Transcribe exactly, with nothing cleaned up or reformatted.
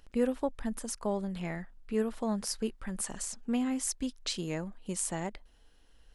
"Beautiful Princess Goldenhair, beautiful and sweet princess, may I speak to you?" he said.